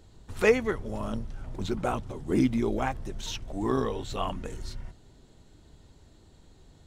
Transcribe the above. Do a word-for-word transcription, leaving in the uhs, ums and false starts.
Favorite one was about the radioactive squirrel zombies.